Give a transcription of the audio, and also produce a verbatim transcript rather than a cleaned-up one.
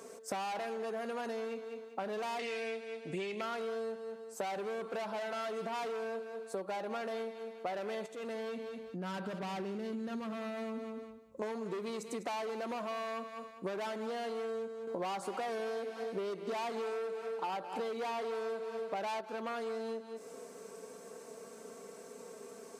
सारंग धन्वने अनलाय भीमाय सर्व प्रहरणायुधाय सुकर्मणे परमेष्टिने नाथपालिने नमः। ओम दिवि स्थिताय नमः वदान्याय वासुकाय वेद्याय आत्रेयाय पराक्रमाय